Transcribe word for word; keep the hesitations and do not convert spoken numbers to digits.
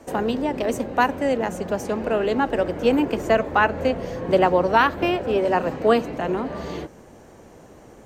Familia que a veces parte de la situación problema, pero que tienen que ser parte del abordaje y de la respuesta, ¿no?